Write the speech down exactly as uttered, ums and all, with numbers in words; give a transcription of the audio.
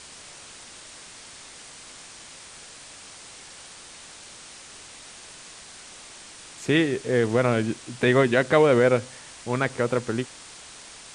Sí, eh, bueno, te digo, yo acabo de ver una que otra película.